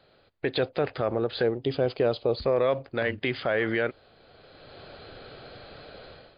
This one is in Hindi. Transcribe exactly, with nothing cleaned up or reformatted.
पिचहत्तर था, मतलब सेवेंटी फाइव के आसपास था, और अब नाइन्टी फाइव या